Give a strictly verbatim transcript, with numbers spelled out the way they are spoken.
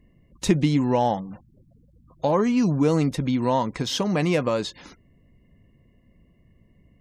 to be wrong? Are you willing to be wrong? Because so many of us